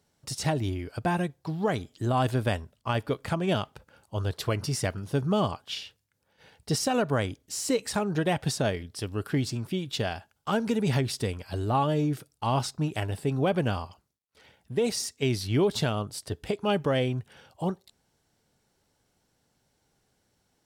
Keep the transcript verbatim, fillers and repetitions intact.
to tell you about a great live event I've got coming up on the twenty-seventh of March. To celebrate six hundred episodes of Recruiting Future, I'm going to be hosting a live Ask Me Anything webinar. This is your chance to pick my brain on